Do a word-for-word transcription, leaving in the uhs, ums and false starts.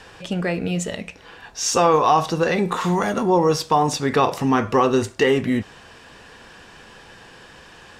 making great music. So after the incredible response we got from my brother's debut,